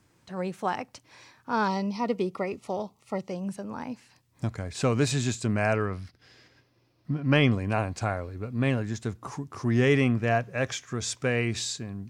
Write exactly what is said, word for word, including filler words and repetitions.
to reflect on how to be grateful for things in life. Okay, so this is just a matter of mainly, not entirely, but mainly just of cr- creating that extra space and